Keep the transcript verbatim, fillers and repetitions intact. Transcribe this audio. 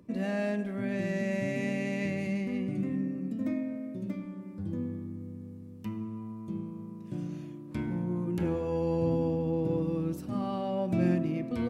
and rain. Who knows how many blows